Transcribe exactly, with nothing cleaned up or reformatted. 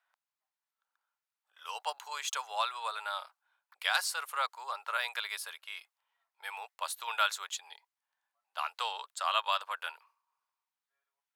లోపభూయిష్ట వాల్వ్ వలన గ్యాస్ సరఫరాకు అంతరాయం కలిగేసరికి మేము పస్తు ఉండాల్సి వచ్చింది. దాంతో చాలా బాధపడ్డాను.